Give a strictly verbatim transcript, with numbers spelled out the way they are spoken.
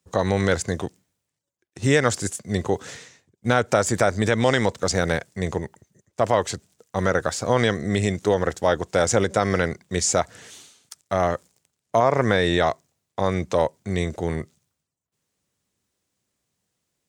joka on mun mielestä niin kuin hienosti niin kuin näyttää sitä, että miten monimutkaisia ne niin kuin tapaukset Amerikassa on ja mihin tuomarit vaikuttaa. Ja se oli tämmöinen, missä ää, armeija antoi niin kuin